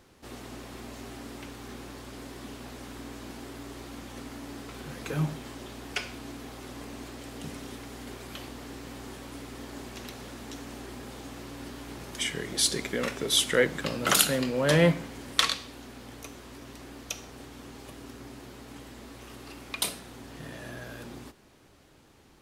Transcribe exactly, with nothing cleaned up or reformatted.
There we go. Make sure you stick it in with this stripe going the same way.